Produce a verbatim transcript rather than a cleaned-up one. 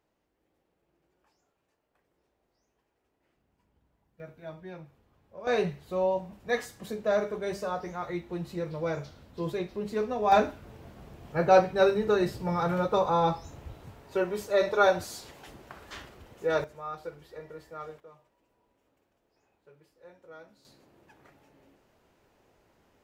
thirty ampere. Okay, so next proceed tayo ito guys sa ating eight point zero na wire. So sa eight point zero na wire, nagamit na rin dito is mga ano na to, ah uh, service entrance. Yan, mga service entrance na rin to. Service entrance.